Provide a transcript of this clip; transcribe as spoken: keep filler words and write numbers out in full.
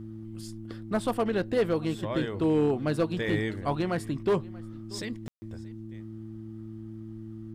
Na sua família teve alguém que Só tentou, eu. mas alguém, tentou, alguém mais tentou? Sempre tenta.